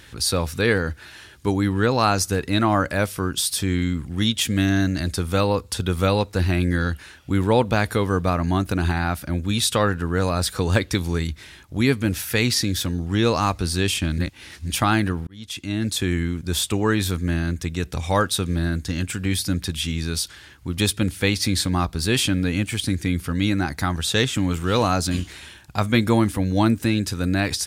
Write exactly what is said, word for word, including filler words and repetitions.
itself there. But we realized that in our efforts to reach men and to develop to develop the hangar, we rolled back over about a month and a half, and we started to realize collectively we have been facing some real opposition in trying to reach into the stories of men, to get the hearts of men, to introduce them to Jesus. We've just been facing some opposition. The interesting thing for me in that conversation was realizing I've been going from one thing to the next